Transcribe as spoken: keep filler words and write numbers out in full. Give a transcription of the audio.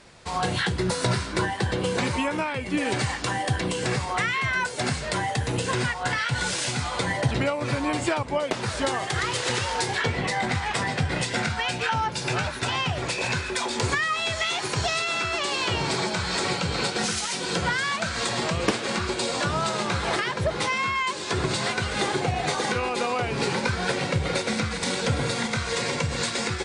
你别那一句。Тебе уже нельзя больше, все.